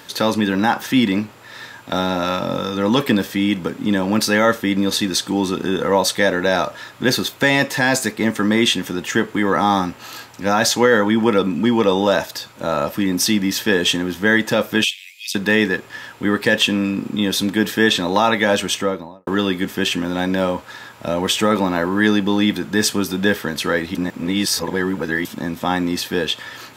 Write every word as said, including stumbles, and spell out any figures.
It tells me they're not feeding. Uh, they're looking to feed, but you know, once they are feeding, you'll see the schools are all scattered out. But this was fantastic information for the trip we were on. I swear we would have we would have left uh, if we didn't see these fish, and it was very tough fishing. It was a day that we were catching, you know, some good fish, and a lot of guys were struggling. A lot of really good fishermen that I know uh, were struggling. I really believe that this was the difference, right? He needs to whether he and find these fish.